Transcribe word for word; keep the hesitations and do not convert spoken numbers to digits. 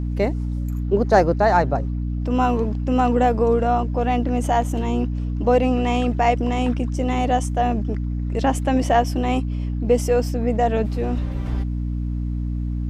के गुचाई गुचाई आई बाई तुमा तुमागुड़ा गौड़ करेंट में से आसु नहीं बोरिंग नहीं पाइप नहीं किसी नहीं रास्ता रास्ता में से आसु नहीं बेसी असुविधा रोचु।